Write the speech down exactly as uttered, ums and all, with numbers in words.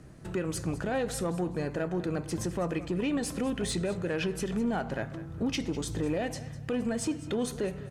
В Пермском крае в свободное от работы на птицефабрике время строят у себя в гараже терминатора. Учат его стрелять, произносить тосты,